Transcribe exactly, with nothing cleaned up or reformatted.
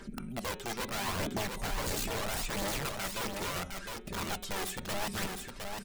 il y a toujours des propositions rationnelles avec, avec qui ensuite